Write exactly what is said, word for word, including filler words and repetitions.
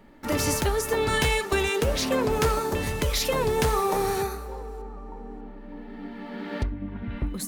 Да все звезды мои были лишь ему, лишь ему.